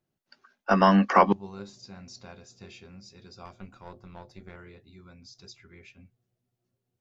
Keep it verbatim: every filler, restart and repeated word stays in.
Among probabilists and statisticians, it is often called the multivariate Ewens distribution.